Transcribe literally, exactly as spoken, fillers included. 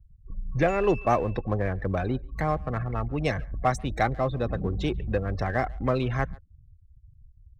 Jangan lupa untuk menyalakan kembali kawat penahan lampunya. Pastikan kau sudah terkunci dengan cara melihat